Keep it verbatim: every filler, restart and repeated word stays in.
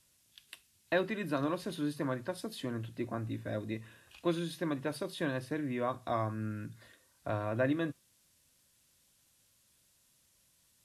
e utilizzando lo stesso sistema di tassazione in tutti quanti i feudi. Questo sistema di tassazione serviva a, a, ad alimentare